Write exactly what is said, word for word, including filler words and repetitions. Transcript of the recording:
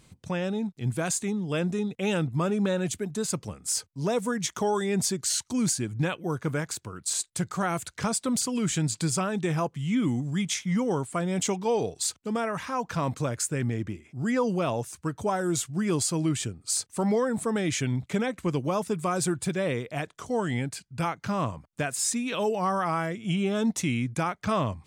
planning, investing, lending, and money management disciplines. Leverage Corient's exclusive network of experts to craft custom solutions designed to help you reach your financial goals, no matter how complex they may be. Real wealth requires real solutions. For more information, connect with a wealth advisor today at corient dot com. That's C O R I E N T dot com.